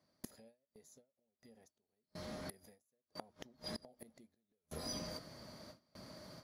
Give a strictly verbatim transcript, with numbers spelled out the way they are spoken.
frères et sœurs ont été restaurés et vingt-sept en tout ont intégré l'œuvre.